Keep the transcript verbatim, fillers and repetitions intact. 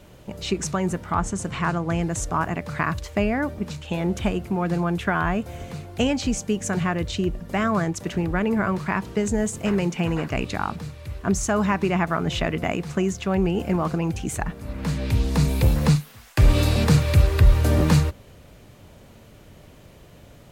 She explains the process of how to land a spot at a craft fair, which can take more than one try. And she speaks on how to achieve balance between running her own craft business and maintaining a day job. I'm so happy to have her on the show today. Please join me in welcoming Tisa.